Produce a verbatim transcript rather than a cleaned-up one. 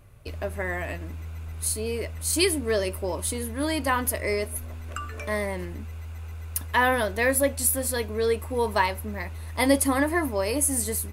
of her, and she she's really cool. She's really down to earth, and I don't know, there's like just this like really cool vibe from her, and the tone of her voice is just